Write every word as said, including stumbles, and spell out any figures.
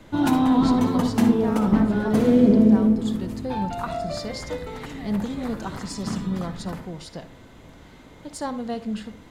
Totaal tussen de tweehonderdachtenzestig en driehonderdachtenzestig miljard zal kosten. Het samenwerkingsverdrag